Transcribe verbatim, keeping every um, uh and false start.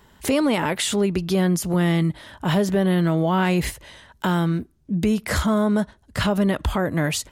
Family actually begins when a husband and a wife um, become covenant partners.